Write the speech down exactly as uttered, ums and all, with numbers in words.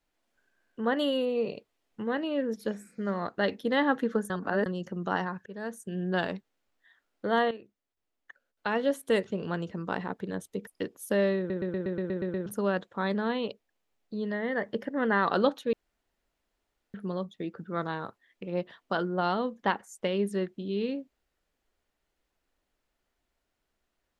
Money, money is just not like you know how people say money can buy happiness? No. Like I just don't think money can buy happiness because it's so it's a word finite, you know, like it can run out. A lottery from a lottery could run out. Okay. But love that stays with you.